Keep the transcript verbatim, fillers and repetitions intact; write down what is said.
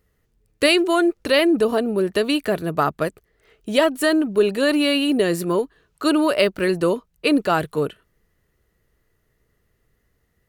تٔمۍ ووٚن ترٛٮ۪ن دۄہَن مُلتوی کرنہٕ باپتھ، یتھ زن بلغٲرِیٲئی نٲظِمو کُنوُہ اپریل دۄہ اِنکار کوٚر۔